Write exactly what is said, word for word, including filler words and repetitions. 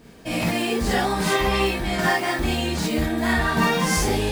Baby, don't you need me like I need you now? Say